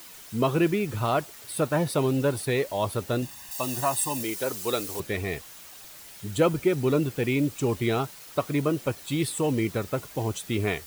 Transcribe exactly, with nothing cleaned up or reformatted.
मग़रिबी घाट सतह समंदर से औसतन पंद्रह सौ मीटर बुलंद होते हैं, जबकि बुलंद तरीन चोटियाँ तकरीबन पच्चीस सौ मीटर तक पहुँचती हैं।